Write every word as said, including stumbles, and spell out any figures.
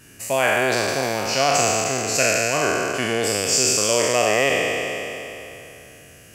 Five goals and twenty-one shots in the second quarter, two goals and assists for Loic Laurier.